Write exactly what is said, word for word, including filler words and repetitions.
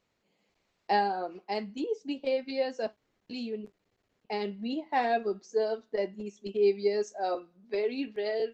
Um, and these behaviors are really unique. And we have observed that these behaviors are very rare